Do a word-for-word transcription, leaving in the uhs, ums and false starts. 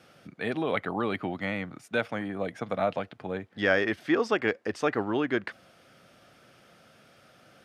it looked like a really cool game. It's definitely like something I'd like to play. Yeah, it feels like a it's like a really good